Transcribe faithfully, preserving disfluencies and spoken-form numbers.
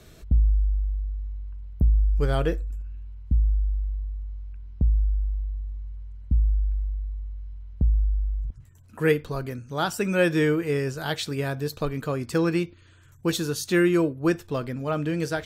Without it, great plugin. The last thing that I do is actually add this plugin called Utility, which is a stereo width plugin. What I'm doing is actually